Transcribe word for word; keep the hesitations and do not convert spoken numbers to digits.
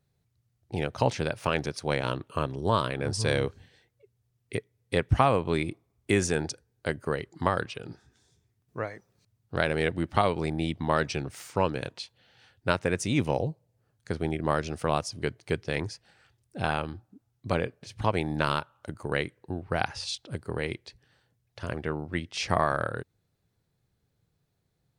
you know, culture that finds its way on online. And mm-hmm. so it it probably isn't a great margin. Right. Right. I mean, we probably need margin from it. Not that it's evil, because we need margin for lots of good good things. Um, but it's probably not a great rest, a great time to recharge.